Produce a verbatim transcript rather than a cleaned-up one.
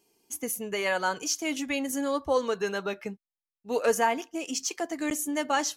listesinde yer alan iş tecrübenizin olup olmadığına bakın. Bu özellikle işçi kategorisinde baş